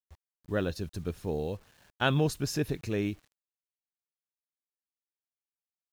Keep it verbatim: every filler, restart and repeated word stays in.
relative to before? And more specifically,